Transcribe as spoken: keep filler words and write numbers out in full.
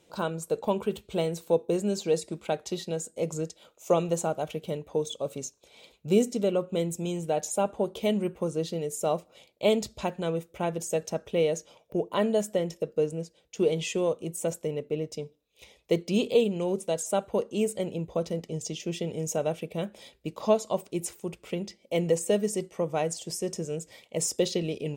comes the concrete plans for Business Rescue Practitioners' exit from the South African Post Office. These developments means that SAPO can reposition itself and partner with private sector players who understand the business to ensure its sustainability. The D A notes that SAPO is an important institution in South Africa because of its footprint and the service it provides to citizens, especially in